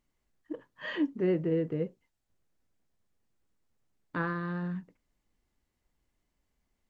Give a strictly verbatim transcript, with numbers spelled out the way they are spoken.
네네네. 아,